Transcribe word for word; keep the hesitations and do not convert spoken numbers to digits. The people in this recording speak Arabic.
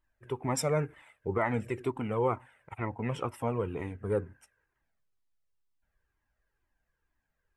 تيك توك مثلا، وبيعمل تيك توك اللي هو احنا ما كناش اطفال ولا ايه بجد.